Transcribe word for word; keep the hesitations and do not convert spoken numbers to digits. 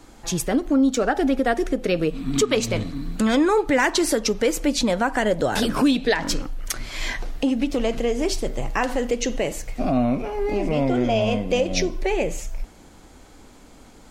Cistă nu pun niciodată decât atât cât trebuie. Ciupește-l. Nu-mi place să ciupesc pe cineva care doarme. Cui îi place? Iubitule, trezește-te, altfel te ciupesc. Iubitule, te ciupesc.